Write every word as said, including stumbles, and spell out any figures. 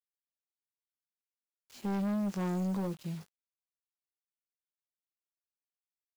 фильм ван гоги.